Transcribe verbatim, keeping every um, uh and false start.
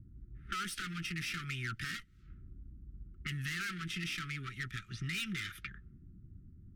First, I want you to show me your pet, and then I want you to show me what your pet was named after.